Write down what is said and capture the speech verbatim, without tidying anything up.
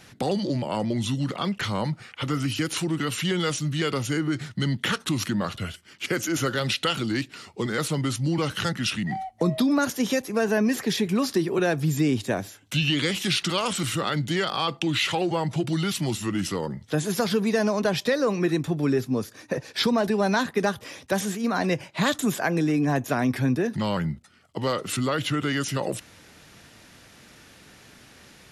Baumumarmung so gut ankam, hat er sich jetzt fotografieren lassen, wie er dasselbe mit dem Kaktus gemacht hat. Jetzt ist er ganz stachelig und erstmal bis Montag krankgeschrieben. Und du machst dich jetzt über sein Missgeschick lustig, oder wie sehe ich das? Die gerechte Strafe für einen derart durchschaubaren Populismus, würde ich sagen. Das ist doch schon wieder eine Unterstellung mit dem Populismus. Schon mal drüber nachgedacht, dass es ihm eine Herzensangelegenheit sein könnte? Nein, aber vielleicht hört er jetzt ja auf.